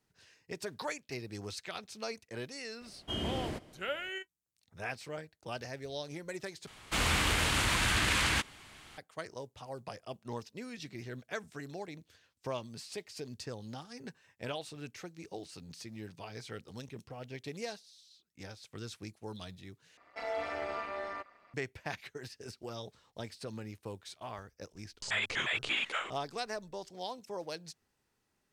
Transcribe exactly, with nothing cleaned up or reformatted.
It's a great day to be a Wisconsinite, and it is Hump Day. That's right. Glad to have you along here. Many thanks to Kreitlow, powered by Up North News. You can hear him every morning from six until nine, and also to Trygve Olsen, Senior Advisor at the Lincoln Project. And yes, yes, for this week, we'll remind you, Bay Packers as well, like so many folks are, at least. Uh, glad to have them both along for a Wednesday.